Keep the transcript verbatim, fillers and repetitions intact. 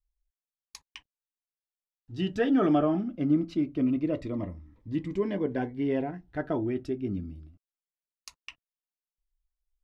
Ji te inyuolo marom e nyim chik kendo nigi ratiro marom. Ji duto onego odag gi hera kaka owete gi nyimine.